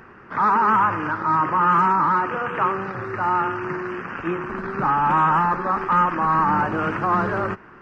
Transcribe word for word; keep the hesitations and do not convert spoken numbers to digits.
आन आमार संस्कार इस्लाम आमार धर्म।